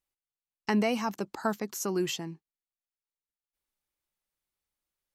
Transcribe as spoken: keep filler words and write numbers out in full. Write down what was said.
And they have the perfect solution.